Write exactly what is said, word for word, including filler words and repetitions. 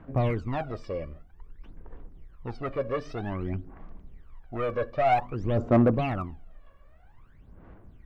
Power is not the same. Let's look at this scenario, where the top is less than the bottom.